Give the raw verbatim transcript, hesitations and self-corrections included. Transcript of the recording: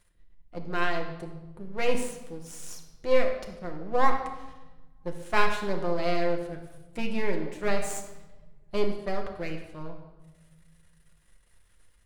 admired the graceful spirit of her walk, the fashionable air of her figure and dress, and felt grateful.